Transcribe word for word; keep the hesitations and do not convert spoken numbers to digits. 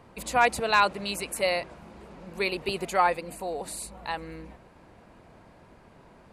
We've tried to allow the music to really be the driving force. Um,